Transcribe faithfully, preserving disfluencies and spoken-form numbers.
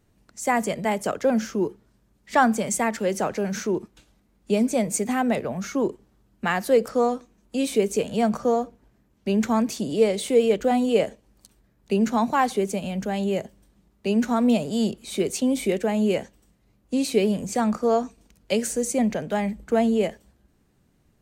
下减带矫正术、上睑下垂矫正术、眼睑其他美容术、麻醉科、医学检验科、临床体液血液专业、临床化学检验专业、临床免疫血清学专业、医学影像科、X 线诊断专业。